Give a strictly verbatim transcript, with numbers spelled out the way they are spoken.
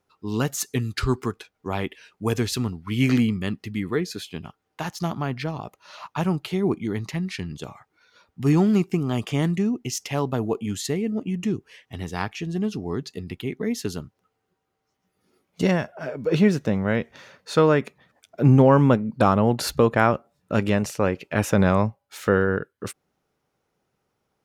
let's interpret, right, whether someone really meant to be racist or not. That's not my job. I don't care what your intentions are. The only thing I can do is tell by what you say and what you do, and his actions and his words indicate racism. Yeah, uh, but here's the thing, right? So, like, Norm Macdonald spoke out against, like, S N L for